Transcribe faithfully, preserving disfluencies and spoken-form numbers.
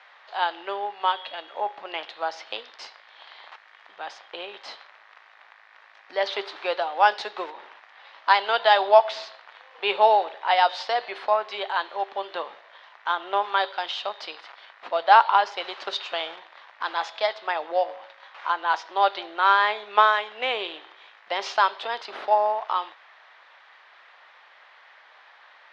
Uh, no mark and open it. Verse eight. Verse eight. Let's read together. One to go. I know thy works. Behold, I have set before thee an open door, and no man can shut it. For thou hast a little strength, and hast kept my word, and hast not denied my name. Then Psalm twenty-four and